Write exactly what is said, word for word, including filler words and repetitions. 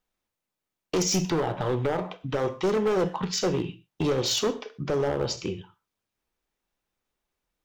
És situada al nord del terme de Cortsaví i al sud del de la Bastida.